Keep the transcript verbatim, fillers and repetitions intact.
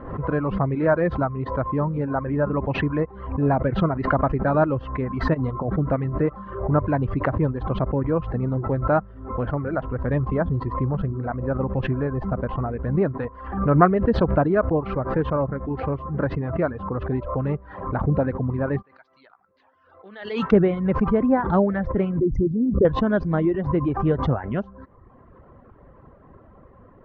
entre los familiares, la administración y, en la medida de lo posible, la persona discapacitada, los que diseñen conjuntamente una planificación de estos apoyos, teniendo en cuenta, pues hombre, las preferencias, insistimos, en la medida de lo posible de esta persona dependiente. Normalmente se optaría por su acceso a los recursos residenciales con los que dispone la Junta de Comunidades de Castilla-La Mancha. Una ley que beneficiaría a unas treinta y seis mil personas mayores de dieciocho años.